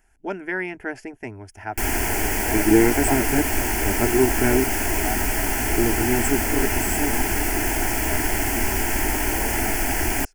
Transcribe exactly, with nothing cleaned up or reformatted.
One very interesting thing was to happen.